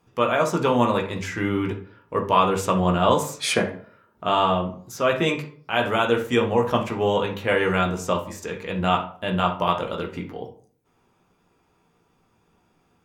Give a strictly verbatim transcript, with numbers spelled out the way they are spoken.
but I also don't want to like intrude or bother someone else. Sure. Um, so I think I'd rather feel more comfortable and carry around the selfie stick and not and not bother other people.